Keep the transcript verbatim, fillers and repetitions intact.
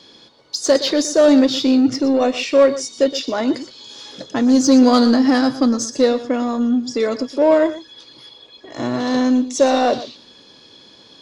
Set your sewing machine to a short stitch length. I'm using one and a half on the scale from zero to four, and uh,